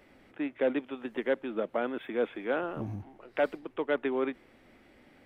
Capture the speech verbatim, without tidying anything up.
Καλύπτονται και κάποιες δαπάνες σιγά σιγά, mm-hmm. κάτι που το κατηγορεί